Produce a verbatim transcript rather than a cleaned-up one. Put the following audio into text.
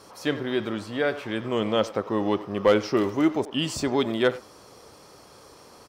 Всем привет, друзья! Очередной наш такой вот небольшой выпуск. И сегодня я